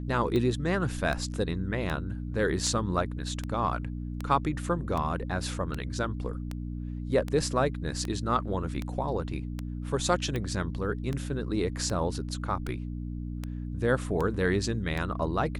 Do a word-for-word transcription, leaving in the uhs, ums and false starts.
Now it is manifest that in man there is some likeness to God, copied from God as from an exemplar. Yet this likeness is not one of equality, for such an exemplar infinitely excels its copy. Therefore there is in man a likeness